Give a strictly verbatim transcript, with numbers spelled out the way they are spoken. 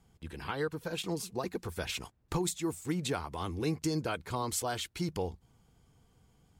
You can hire professionals like a professional. Post your free job on linkedin dot com slash people